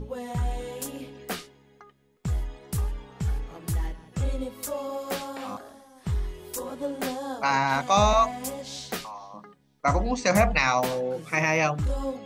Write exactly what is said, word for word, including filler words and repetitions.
way. I'm not in it for for the love. Bà có bà có muốn self help nào hay hay không?